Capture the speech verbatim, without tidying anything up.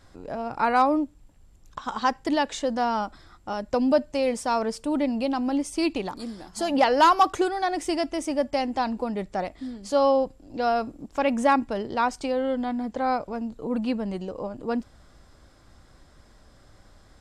Around ಹತ್ತು ಲಕ್ಷದ ತೊಂಬತ್ತೇಳು ಸಾವಿರ ಸ್ಟೂಡೆಂಟ್ಗೆ ನಮ್ಮಲ್ಲಿ ಸೀಟ್ ಇಲ್ಲ. ಸೊ ಎಲ್ಲಾ ಮಕ್ಕಳು ನನಗೆ ಸಿಗತ್ತೆ ಸಿಗತ್ತೆ ಅಂತ ಅನ್ಕೊಂಡಿರ್ತಾರೆ. So for example last year ನನ್ನ ಹತ್ರ ಒಂದು ಹುಡುಗಿ ಬಂದಿದ್ಲು. ಒಂದು